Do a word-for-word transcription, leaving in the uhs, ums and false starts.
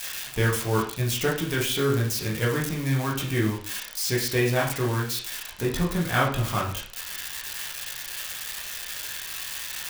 Therefore instructed their servants in everything they were to do. Six days afterwards, they took him out to hunt.